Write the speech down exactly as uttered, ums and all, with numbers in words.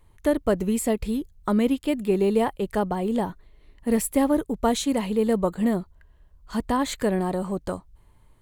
तर पदवीसाठी अमेरिकेत गेलेल्या एका बाईला रस्त्यावर उपाशी राहिलेलं बघणं हताश करणारं होतं.